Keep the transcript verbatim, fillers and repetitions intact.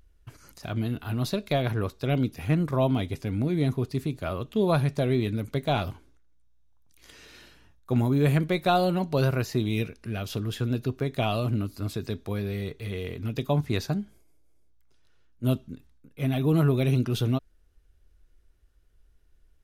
O sea, a no ser que hagas los trámites en Roma y que estén muy bien justificados, tú vas a estar viviendo en pecado. Como vives en pecado, no puedes recibir la absolución de tus pecados, no, no se te puede, eh, no te confiesan. No, en algunos lugares incluso no